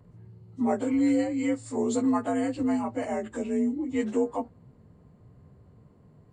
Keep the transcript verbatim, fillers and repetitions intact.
मटर लिए है, ये फ्रोजन मटर है जो मैं यहाँ पे ऐड कर रही हूँ, ये दो कप